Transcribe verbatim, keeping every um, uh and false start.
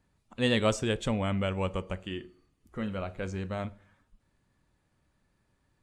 A lényeg az, hogy egy csomó ember volt ott, aki könyvel a kezében,